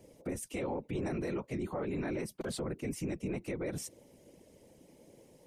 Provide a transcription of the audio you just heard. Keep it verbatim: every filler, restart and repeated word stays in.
pues, ¿qué opinan de lo que dijo Avelina Lesper sobre que el cine tiene que verse